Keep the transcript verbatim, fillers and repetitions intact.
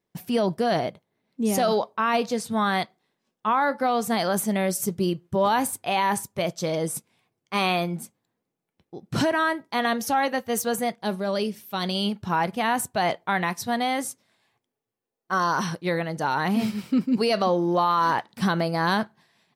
feel good. Yeah. So I just want our Girls Night listeners to be boss ass bitches and put on, and I'm sorry that this wasn't a really funny podcast, but our next one is, uh, you're going to die. We have a lot coming up.